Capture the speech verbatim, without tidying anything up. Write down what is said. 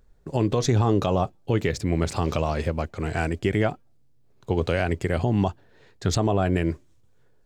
on tosi hankala, oikeasti mun mielestä hankala aihe, vaikka noin äänikirja, koko toi äänikirjahomma. Se on samanlainen